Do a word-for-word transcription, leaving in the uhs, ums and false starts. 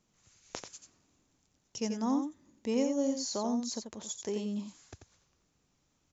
кино белое солнце пустыни